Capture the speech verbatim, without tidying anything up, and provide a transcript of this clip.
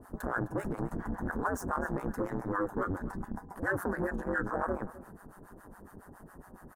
Toward digging, and once done, maintain the equipment. Carefully empty your volume.